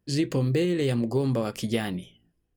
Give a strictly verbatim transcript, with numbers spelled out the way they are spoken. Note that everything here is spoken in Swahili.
zipo mbele ya mgomba wa kijani.